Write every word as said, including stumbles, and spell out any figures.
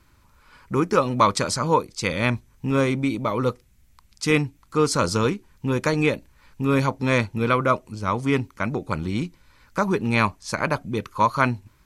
Đối tượng bảo trợ xã hội, trẻ em, người bị bạo lực trên cơ sở giới, người cai nghiện, người học nghề, người lao động, giáo viên, cán bộ quản lý, các huyện nghèo, xã đặc biệt khó khăn